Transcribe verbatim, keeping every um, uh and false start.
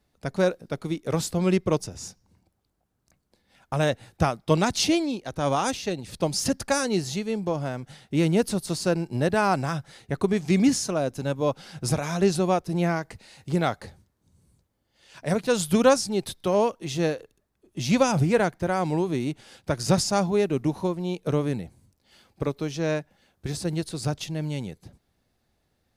takové, takový roztomilý proces. Ale ta, to nadšení a ta vášeň v tom setkání s živým Bohem je něco, co se nedá na, jakoby vymyslet nebo zrealizovat nějak jinak. A já bych chtěl zdůraznit to, že živá víra, která mluví, tak zasahuje do duchovní roviny, protože, protože se něco začne měnit.